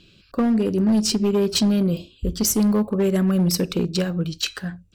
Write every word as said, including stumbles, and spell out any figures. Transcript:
Kongo erimu ekibira ekinene ekisinga okubeeramu emisota egya buli kika.